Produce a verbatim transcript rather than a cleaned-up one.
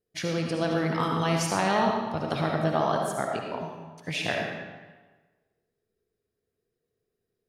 truly delivering on lifestyle, but at the heart of it all, it's our people, for sure.